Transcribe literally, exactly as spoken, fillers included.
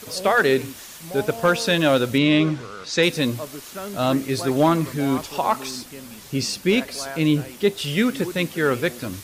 started that the person or the being, Satan, um, is the one who talks, he speaks, and he gets you to think you're a victim.